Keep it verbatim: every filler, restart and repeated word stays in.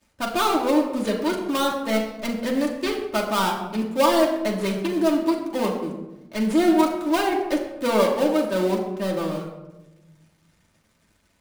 Papa wrote to the postmaster, and Ernestine's papa inquired at the kingdom post office, and there was quite a stir over the old traveler.